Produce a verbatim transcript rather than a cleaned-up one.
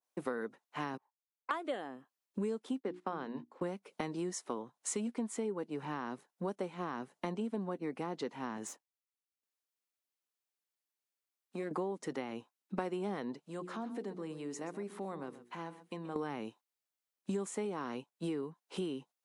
Verb, have. Ada. We'll keep it fun, quick, and useful, so you can say what you have, what they have, and even what your gadget has. Your goal today. By the end, you'll confidently use every form of have in Malay. You'll say I, you, he,